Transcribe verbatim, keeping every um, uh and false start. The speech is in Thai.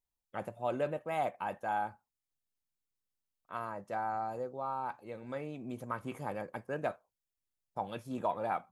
อาจจะพอเริ่มแรกๆอาจจะอาจจะเรียกว่ายังไม่มีสมาธิขนาดนั้นอาจจะเริ่มแบบสองนาทีก่อนก็ได้ครับ